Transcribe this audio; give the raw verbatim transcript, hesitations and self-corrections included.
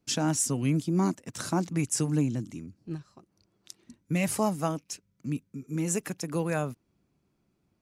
שלושה עשורים כמעט, התחלת בעיצוב לילדים. נכון. מאיפה עברת, מאיזה קטגוריה